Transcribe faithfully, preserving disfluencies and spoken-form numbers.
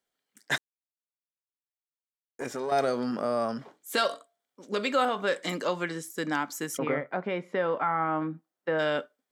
There's a lot of them. Um, so let me go over and over the synopsis here. Okay, okay so um, the